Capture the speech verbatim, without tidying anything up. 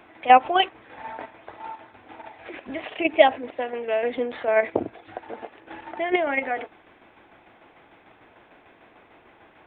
Halfway? Just two thousand seven version, so. Anyway, guys.